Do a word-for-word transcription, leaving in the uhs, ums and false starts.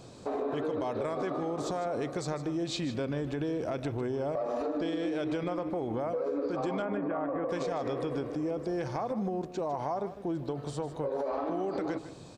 एक बार्डरां ते फोर्स आ, एक साडी ये शहीद ने जिहड़े अज होए आ ते अज उन्हां दा भोग आ ते जिन्हां ने जाके उत्थे शहादत दित्ती आ ते हर मोर्चा हर कोई दुख सुख कोर्ट